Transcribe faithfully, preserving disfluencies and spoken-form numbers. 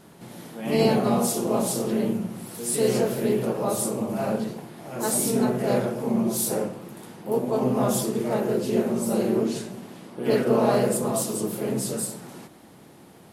Venha nosso vosso reino, seja feita a vossa vontade, assim na terra como no céu. O pão nosso de cada dia nos dai hoje, perdoai as nossas ofensas,